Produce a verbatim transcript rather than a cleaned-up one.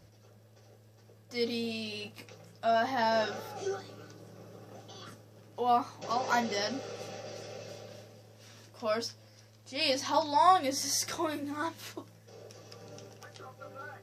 Did he uh, have... Well, well, I'm dead. Of course. Jeez, how long is this going on for?